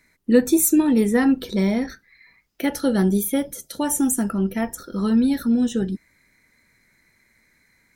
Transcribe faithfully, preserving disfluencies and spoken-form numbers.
Lotissement Les Âmes Claires, quatre-vingt-dix-sept trois cent cinquante-quatre Remire-Montjoly